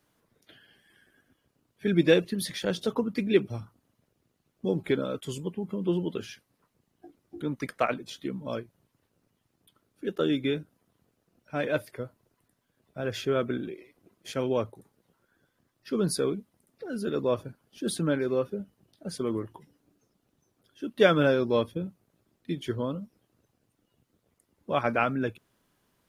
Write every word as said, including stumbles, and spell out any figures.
في البداية بتمسك شاشتك وبتقلبها، ممكن تزبط ممكن ما تزبطش، ممكن تقطع ال إتش دي إم آي. في طريقة هاي أذكى على الشباب اللي شواكوا. شو بنسوي؟ تنزل إضافة. شو اسمها الإضافة؟ هسه بقولكم. شو بتعمل هاي الإضافة؟ تيجي هون واحد عامل لك